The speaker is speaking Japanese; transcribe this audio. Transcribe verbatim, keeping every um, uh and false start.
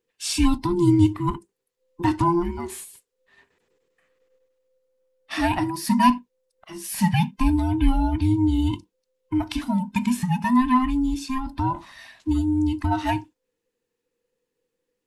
塩とニンニクだと思います。はい、あの、すべ、すべての料理に、まあ、基本的すべての料理に塩とニンニクは入って